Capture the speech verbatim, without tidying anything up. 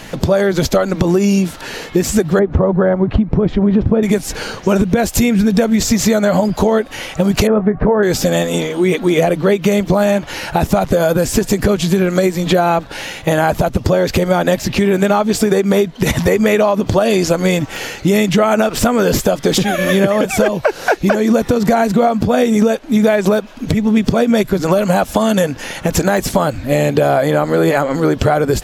The players are starting to believe this is a great program. We keep pushing. We just played against one of the best teams in the W C C on their home court, and we came up victorious. And, and we we had a great game plan. I thought the, the assistant coaches did an amazing job, and I thought the players came out and executed. And then obviously they made they made all the plays. I mean, you ain't drawing up some of this stuff they're shooting, you know. And so, you know, you let those guys go out and play, and you let you guys let people be playmakers and let them have fun. And, and tonight's fun. And uh, you know, I'm really I'm really proud of this